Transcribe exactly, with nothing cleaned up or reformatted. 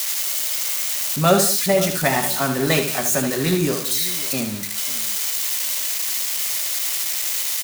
Most pleasure craft on the lake are from the Liliot Inn.